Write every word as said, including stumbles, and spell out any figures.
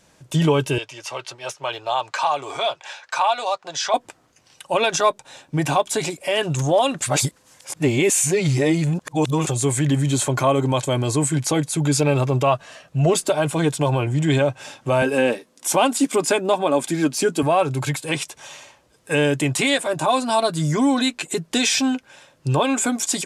Die Leute, die jetzt heute zum ersten Mal den Namen Carlo hören. Carlo hat einen Shop, Online-Shop mit hauptsächlich And One. Schon so viele Videos von Carlo gemacht, weil man so viel Zeug zugesendet hat und da musste einfach jetzt nochmal ein Video her, weil äh, zwanzig Prozent nochmal auf die reduzierte Ware. Du kriegst echt äh, den T F tausend hat er, die Euroleague Edition, neunundfünfzig